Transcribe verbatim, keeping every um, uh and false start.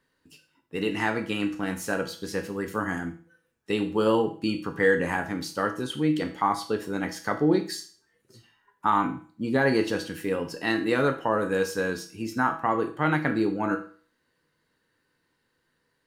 They didn't have a game plan set up specifically for him. They will be prepared to have him start this week and possibly for the next couple weeks. Um, you got to get Justin Fields. And the other part of this is he's not probably probably not going to be a one or